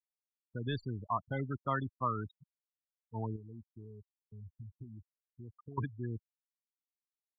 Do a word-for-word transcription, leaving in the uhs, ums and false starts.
So this is October thirty-first when we release this. We record this